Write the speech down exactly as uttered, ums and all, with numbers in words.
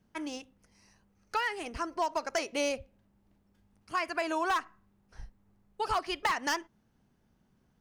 อันนี้ก็ยังเห็นทำตัวปกติดีใครจะไปรู้ล่ะว่าเขาคิดแบบนั้น